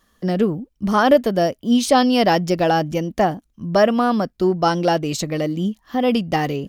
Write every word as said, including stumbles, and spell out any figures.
ಜನರು ಭಾರತದ ಈಶಾನ್ಯ ರಾಜ್ಯಗಳಾದ್ಯಂತ, ಬರ್ಮಾ ಮತ್ತು ಬಾಂಗ್ಲಾದೇಶಗಳಲ್ಲಿ ಹರಡಿದ್ದಾರೆ.